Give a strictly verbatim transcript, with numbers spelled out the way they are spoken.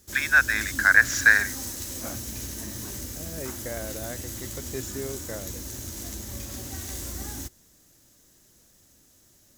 A disciplina dele, cara, é sério. Ai, caraca, o que aconteceu, cara?